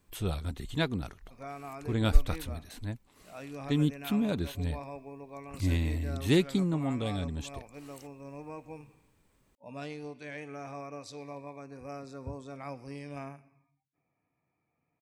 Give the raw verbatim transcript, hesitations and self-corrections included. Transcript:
ツアーができなくなると。これがふたつめですね。でみっつめはですね、えー、税金の問題がありまして、